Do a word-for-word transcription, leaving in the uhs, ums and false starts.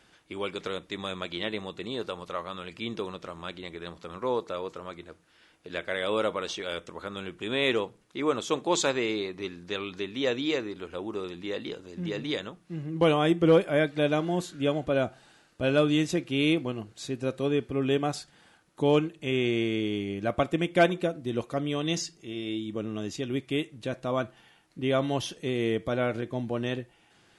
igual que otro tema de maquinaria hemos tenido, estamos trabajando en el quinto con otras máquinas que tenemos también rotas, otras máquinas, la cargadora para llegar, trabajando en el primero, y bueno, son cosas de, de, de, del día a día, de los laburos del día a día, del uh-huh. día a día, ¿no? Uh-huh. Bueno, ahí, pero ahí aclaramos, digamos, para, para la audiencia que, bueno, se trató de problemas con eh, la parte mecánica de los camiones, eh, y bueno, nos decía Luis que ya estaban, digamos, eh, para recomponer